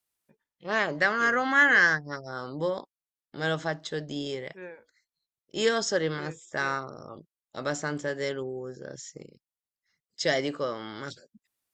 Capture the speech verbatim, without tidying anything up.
Eh, da una Sì, romana, boh, me lo faccio dire. sì, Io sono sì, sì. rimasta abbastanza delusa, sì. Cioè, dico, ma